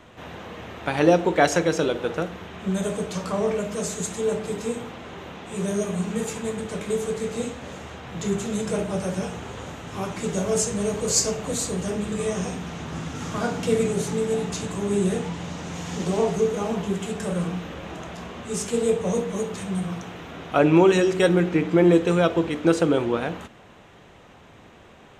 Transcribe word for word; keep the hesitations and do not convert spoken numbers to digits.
पहले आपको कैसा कैसा लगता था? मेरे को थकावट लगता, सुस्ती लगती थी, इधर उधर घूमने फिरने में तकलीफ होती थी, ड्यूटी नहीं कर पाता था। आपकी दवा से मेरे को सब कुछ सुविधा मिल गया है। आँख की भी रोशनी मेरी ठीक हो गई है, दौड़ धूप रहा हूँ, ड्यूटी कर रहा हूँ। इसके लिए बहुत बहुत धन्यवाद। अनमोल हेल्थ केयर में ट्रीटमेंट लेते हुए आपको कितना समय हुआ है?